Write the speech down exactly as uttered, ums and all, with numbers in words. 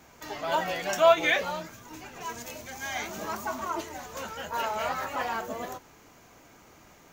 So yun?